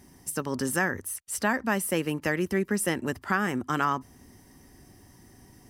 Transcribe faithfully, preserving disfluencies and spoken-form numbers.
desserts. Start by saving thirty-three percent with Prime on all